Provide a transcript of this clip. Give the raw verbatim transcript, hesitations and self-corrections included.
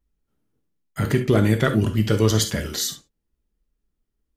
Aquest planeta orbita dos estels.